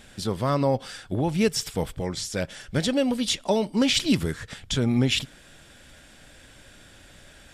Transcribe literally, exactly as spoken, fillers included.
Łowiectwo w Polsce. Będziemy mówić o myśliwych. Czy myśl